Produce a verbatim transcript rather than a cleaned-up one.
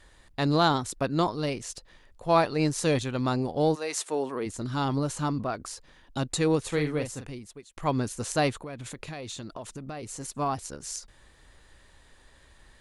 And last but not least, quietly inserted among all these fooleries and harmless humbugs are two or three recipes which promise the safe gratification of the basest vices.